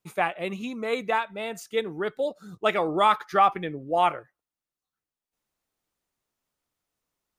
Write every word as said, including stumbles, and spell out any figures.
fat, and he made that man's skin ripple like a rock dropping in water.